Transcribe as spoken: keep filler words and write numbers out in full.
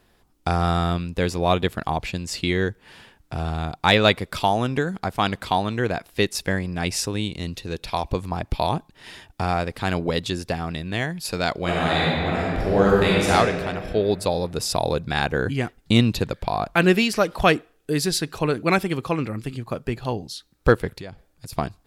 Um, there's a lot of different options here. Uh, I like a colander. I find a colander that fits very nicely into the top of my pot. Uh, that kind of wedges down in there so that when I, when I pour things out, it kind of holds all of the solid matter yeah. into the pot. And are these like quite, is this a colander? When I think of a colander, I'm thinking of quite big holes. Perfect. Yeah, that's fine.